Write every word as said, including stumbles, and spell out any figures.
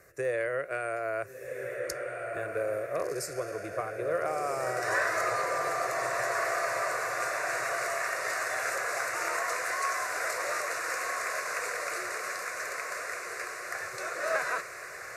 there. Uh, and, uh, oh, this is one that'll be popular. Uh,